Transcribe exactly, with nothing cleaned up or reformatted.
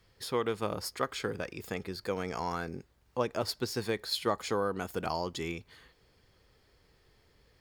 sort of a structure that you think is going on, like a specific structure or methodology?